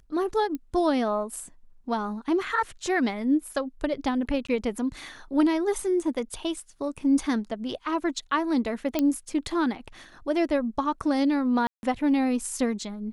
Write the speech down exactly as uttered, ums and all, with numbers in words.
My blood boils. Well, I'm half German, so put it down to patriotism, when I listen to the tasteful contempt of the average islander for things Teutonic, whether they're Bocklin or my veterinary surgeon.